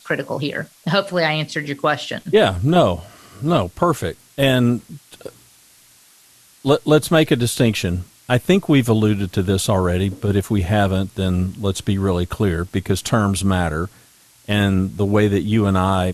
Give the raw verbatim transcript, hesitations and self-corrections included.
critical here. Hopefully I answered your question. Yeah, no, no, perfect. And let, let's make a distinction. I think we've alluded to this already, but if we haven't, then let's be really clear, because terms matter. And the way that you and I